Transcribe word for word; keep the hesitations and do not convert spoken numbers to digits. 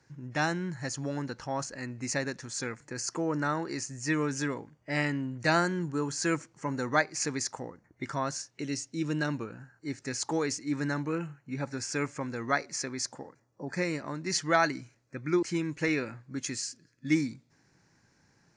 Dan has won the toss and decided to serve. The score now is zero zero, and Dan will serve from the right service court because it is even number. If the score is even number, you have to serve from the right service court. Okay, on this rally, the blue team player, which is Lee,